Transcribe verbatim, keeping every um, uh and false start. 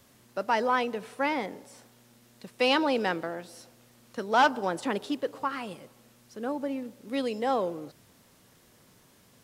but by lying to friends, to family members, to loved ones, trying to keep it quiet so nobody really knows.